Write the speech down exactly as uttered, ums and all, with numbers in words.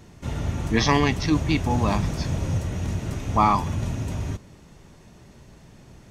There's only two people left. Wow.